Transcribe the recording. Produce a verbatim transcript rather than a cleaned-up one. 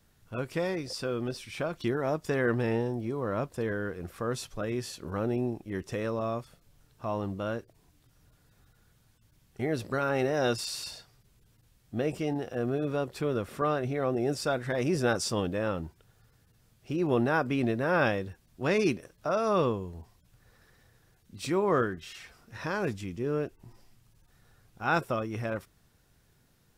Okay, so Mister Chuck, you're up there, man. You are up there in first place, running your tail off, hauling butt. Here's Brian S. making a move up to the front here on the inside track. He's not slowing down. He will not be denied. Wait, oh. George, how did you do it? I thought you had a...